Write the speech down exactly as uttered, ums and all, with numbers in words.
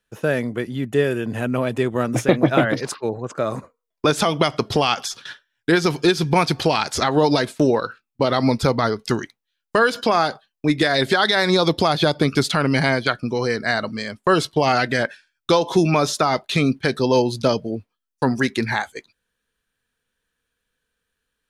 the thing, but you did and had no idea we're on the same way. All right, it's cool. Let's go. Let's talk about the plots. There's a it's a bunch of plots. I wrote like four, but I'm gonna tell about three. First plot we got. If y'all got any other plots y'all think this tournament has, y'all can go ahead and add them in. First plot I got: Goku must stop King Piccolo's double from wreaking havoc.